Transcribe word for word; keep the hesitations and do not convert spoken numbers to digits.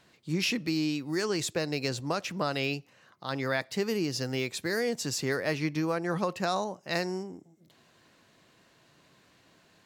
You should be really spending as much money on your activities and the experiences here as you do on your hotel and